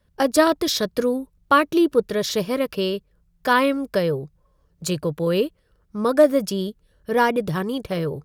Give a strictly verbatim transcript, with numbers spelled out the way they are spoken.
अजातशत्रु पाटलिपुत्र शहर खे क़ाइमु कयो, जेको पोइ मगध जी राॼधानी ठहियो।